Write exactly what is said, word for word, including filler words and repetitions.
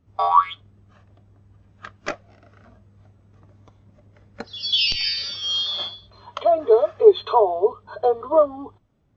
Kanga is tall and Roo